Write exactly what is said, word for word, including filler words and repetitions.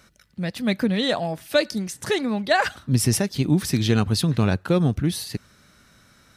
Mathieu McConaughey en fucking string, mon gars. Mais c'est ça qui est ouf, c'est que j'ai l'impression que dans la com, en plus, c'est